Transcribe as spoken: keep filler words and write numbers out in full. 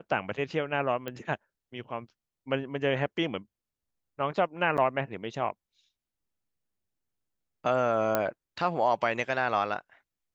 ต่างประเทศเที่ยวหน้าร้อนมันจะมีความมันมันจะแฮปปี้เหมือนน้องชอบหน้าร้อนไหมหรือไม่ชอบเอ่อถ้าผมออกไปเนี่ยก็หน้าร้อนละ